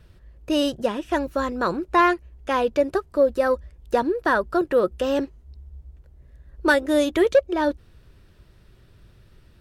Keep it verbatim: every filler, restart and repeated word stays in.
thì dải khăn voan mỏng tang cài trên tóc cô dâu, chấm vào con rùa kem. Mọi người rối rít lau